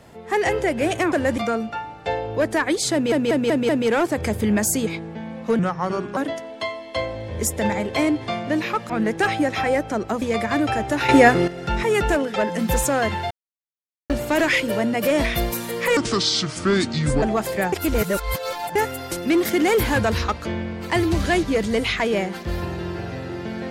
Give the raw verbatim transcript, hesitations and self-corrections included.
هل أنت جائع الذي ضل وتعيش ميراثك في المسيح هنا على الأرض؟ استمع الآن للحق لتحيا الحياة الأفضل يجعلك تحيا حياة والانتصار، الفرح والنجاح، حياة الشفاء والوفرة من خلال هذا الحق المغير للحياة.